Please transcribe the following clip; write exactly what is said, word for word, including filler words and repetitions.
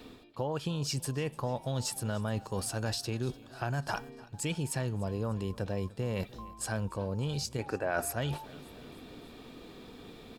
高品質で高音質なマイクを探しているあなた、ぜひ最後まで読んでいただいて参考にしてください。